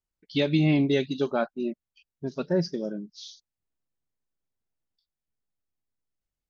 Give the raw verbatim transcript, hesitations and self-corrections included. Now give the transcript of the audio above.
किया भी है इंडिया की, जो गाती है। तुम्हें पता है इसके बारे में?